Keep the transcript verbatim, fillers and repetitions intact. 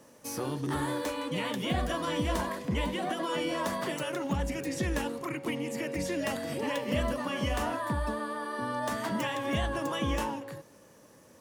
Собна Няведамая, няведамая, перарваць гэты шлях, прыпыніць гэты шлях. Няведамая